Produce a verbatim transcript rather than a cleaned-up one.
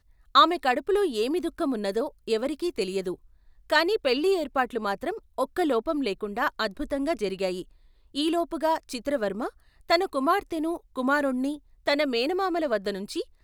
ఆమె కడుపులో ఏమి దుఃఖమున్నదో ఎవరికీ తెలియదు. కాని పెళ్ళి ఏర్పాట్లు మాత్రం ఒక్క లోపం లేకుండా అద్భుతంగా జరిగాయి. ఈలోపుగా చిత్రవర్మ తన కుమార్తెనూ కుమారుణ్ణి తన మేనమామల వద్దనుంచి.